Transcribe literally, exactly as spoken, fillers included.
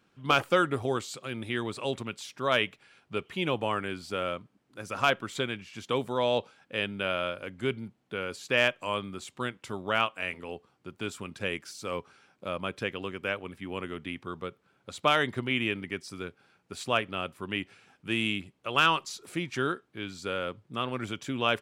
My third horse in here was Ultimate Strike. The Pinot Barn is uh, has a high percentage just overall and uh, a good uh, stat on the sprint to route angle that this one takes. So I uh, might take a look at that one if you want to go deeper. But Aspiring Comedian gets to the, the slight nod for me. The allowance feature is uh, non-winners of two life